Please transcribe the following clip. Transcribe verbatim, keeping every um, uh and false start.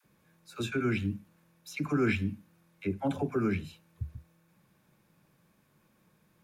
Sociologie, psychologie et anthropologie.